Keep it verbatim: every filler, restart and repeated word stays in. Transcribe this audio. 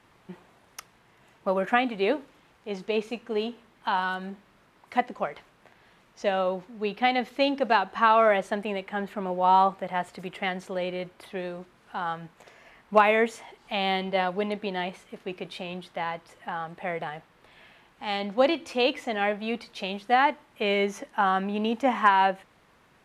what we're trying to do is basically um, cut the cord. So we kind of think about power as something that comes from a wall that has to be translated through um, wires, and uh, wouldn't it be nice if we could change that um, paradigm? And what it takes, in our view, to change that is um, you need to have